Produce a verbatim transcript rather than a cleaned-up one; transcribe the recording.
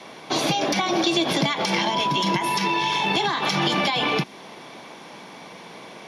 先端技術が使われています。では一体